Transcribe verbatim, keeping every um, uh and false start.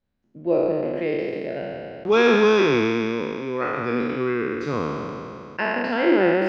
were at the time I